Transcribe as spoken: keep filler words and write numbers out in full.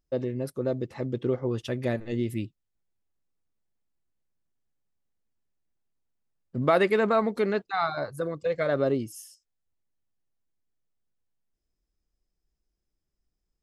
اللي الناس كلها بتحب تروح وتشجع النادي فيه. بعد كده بقى ممكن نطلع زي ما قلت لك على باريس.